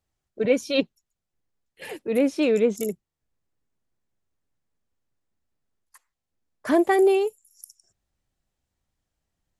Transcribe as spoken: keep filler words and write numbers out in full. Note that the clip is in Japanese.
嬉しい。嬉しい、嬉しい。簡単に